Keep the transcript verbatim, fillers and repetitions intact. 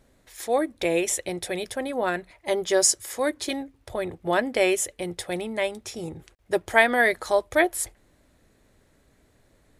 four days in twenty twenty-one and just fourteen point one days in twenty nineteen. The primary culprits: